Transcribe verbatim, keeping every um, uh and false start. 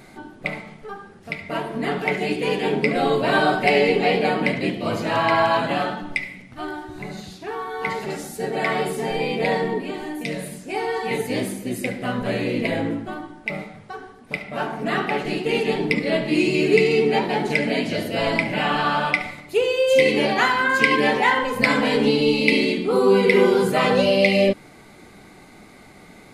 Pak nám každý týden budou velký mejdamlety pořádat. Až, až se v ráji sejdem, jest, jest, jestli se tam vejdem. Pak nám každý týden bude bílým nebem černej jazz band hrát. Přijde, přijde dávný znamení, půjdu za ním.